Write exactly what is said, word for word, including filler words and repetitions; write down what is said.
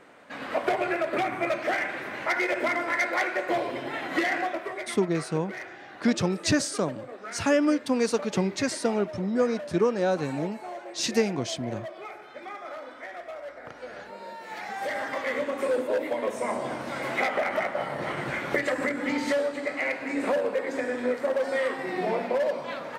속에서 그 정체성, 삶을 통해서 그 정체성을 분명히 드러내야 되는 시대인 것입니다.